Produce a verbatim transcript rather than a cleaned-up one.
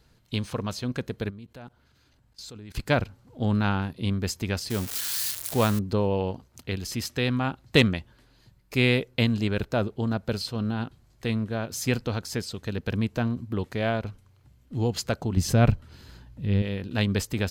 información que te permita solidificar una investigación. Cuando el sistema teme que en libertad una persona tenga ciertos accesos que le permitan bloquear u obstaculizar eh, la investigación,